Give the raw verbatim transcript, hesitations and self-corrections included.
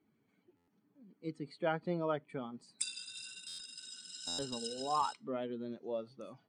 It's extracting electrons. It's a lot brighter than it was, though.